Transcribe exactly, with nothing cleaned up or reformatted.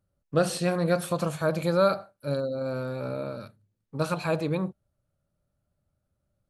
بس يعني جت فترة في حياتي كده، آه، دخل حياتي بنت.